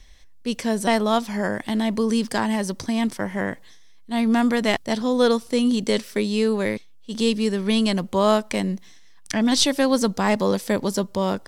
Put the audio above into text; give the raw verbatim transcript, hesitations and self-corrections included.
because I love her and I believe God has a plan for her. And I remember that, that whole little thing he did for you where he gave you the ring and a book, and I'm not sure if it was a Bible or if it was a book,